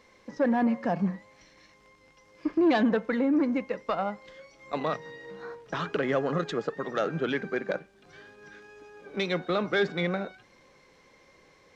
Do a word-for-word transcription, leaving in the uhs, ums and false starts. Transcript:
சொன்னானே கர்ணன், நீ அந்த பிள்ளையும் மிஞ்சிட்டப்பா. அம்மா, டாக்டர் ஐயா உணர்ச்சி வசப்படக்கூடாதுன்னு சொல்லிட்டு போயிருக்காரு. நீங்க இப்பெல்லாம் பேசுனீங்கன்னா